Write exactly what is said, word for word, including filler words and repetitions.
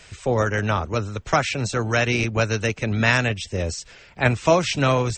for it or not, whether the Prussians are ready, whether they can manage this. And Foch knows